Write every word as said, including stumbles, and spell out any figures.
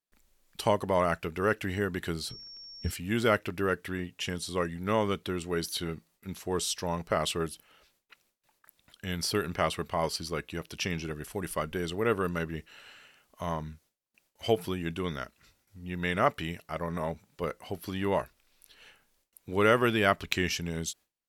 talk about Active Directory here because if you use Active Directory, chances are you know that there's ways to enforce strong passwords and certain password policies, like you have to change it every forty-five days or whatever it may be. Um, hopefully you're doing that. You may not be, I don't know, but hopefully you are. Whatever the application is,